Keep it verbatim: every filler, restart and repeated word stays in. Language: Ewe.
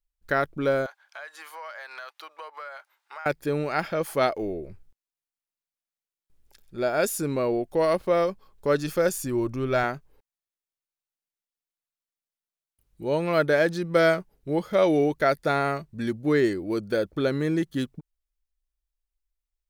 ɖeka kple edzi vɔ ene togbɔ be mate ŋu axe fa o. Le esime wòkɔ eƒe kɔdzife si wòɖu la, woŋlɔ ɖe edzi be woxe wo katã bliboe wòde kple miliki